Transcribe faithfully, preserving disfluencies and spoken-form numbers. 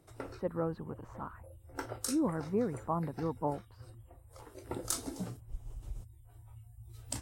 said Rosa with a sigh. "You are very fond of your bulbs."